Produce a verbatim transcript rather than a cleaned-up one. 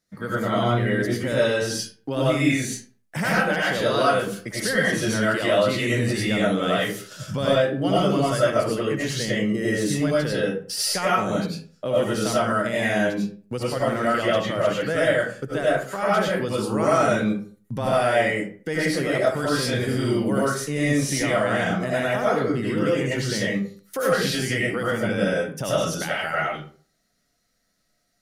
Griffin on here is because, well, he's had actually a lot of experiences in archaeology in his young life, but one of the ones I thought was really interesting is he went to Scotland over the summer and was part of an archaeology project there, but that project was run by basically a person who works in C R M, and I thought it would be really interesting first just to get Griffin to tell us his background.